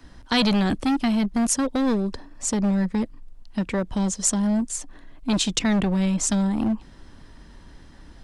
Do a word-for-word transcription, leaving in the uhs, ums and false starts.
"I did not think I had been so old," said Margaret, after a pause of silence, and she turned away, sighing.